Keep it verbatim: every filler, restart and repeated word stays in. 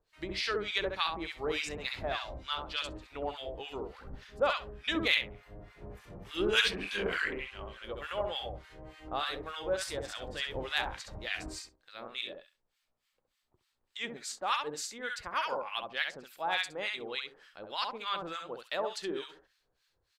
Make sure you get a copy of Raising Hell, not just normal Overlord. So, new game. Legendary. No, I'm gonna go for normal. Uh, Infernal Abyss, yes, I will save over that. Yes, because I don't need it. You can stop and steer tower objects and flags manually by locking onto them with L two